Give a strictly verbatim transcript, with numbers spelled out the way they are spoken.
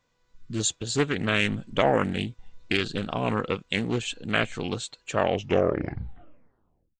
The specific name Darwini is in honor of English naturalist Charles Darwin.